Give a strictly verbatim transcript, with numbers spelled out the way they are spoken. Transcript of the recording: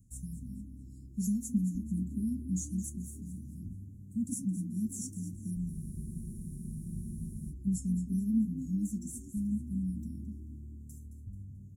Du salbst meine Haut mit Öl und schenkst mir Freude. Gutes und Barmherzigkeit werden mir. Und ich will bleiben im Hause des Herrn immer da.